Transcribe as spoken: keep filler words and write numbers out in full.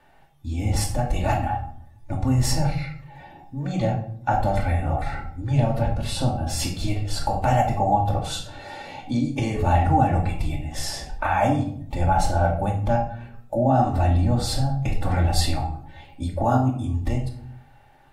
Y esta te gana. No puede ser. Mira a tu alrededor, mira a otras personas si quieres, compárate con otros y evalúa lo que tienes. Ahí te vas a dar cuenta cuán valiosa es tu relación y cuán intensa